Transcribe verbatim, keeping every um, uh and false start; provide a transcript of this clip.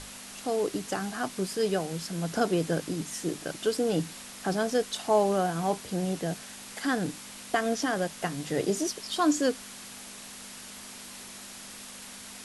抽一张，它不是有什么特别的意思的，就是你好像是抽了，然后凭你的看当下的感觉，也是算是